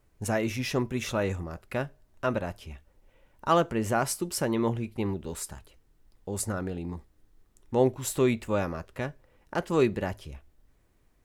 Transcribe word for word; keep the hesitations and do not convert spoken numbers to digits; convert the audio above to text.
Za Ježišom prišla jeho matka a bratia, ale pre zástup sa nemohli k nemu dostať. Oznámili mu: vonku stojí tvoja matka a tvoji bratia.